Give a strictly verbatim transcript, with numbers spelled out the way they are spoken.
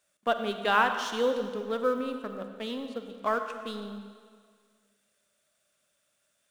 But may God shield and deliver me from the fangs of the arch fiend.